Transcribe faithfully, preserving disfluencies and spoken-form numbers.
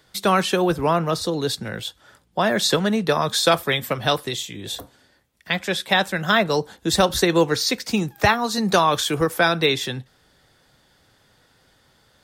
Star Show with Ron Russell listeners. Why are so many dogs suffering from health issues? Actress Katherine Heigl, who's helped save over sixteen thousand dogs through her foundation,